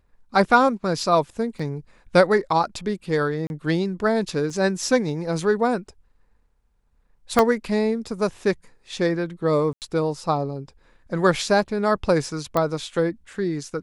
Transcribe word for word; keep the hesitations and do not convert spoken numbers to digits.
I found myself thinking that we ought to be carrying green branches and singing as we went. So we came to the thick, shaded grove, still silent, and were set in our places by the straight trees that